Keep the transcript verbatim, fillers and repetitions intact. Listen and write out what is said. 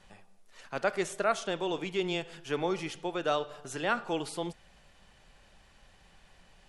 A také strašné bolo videnie, že Mojžiš povedal, zľakol som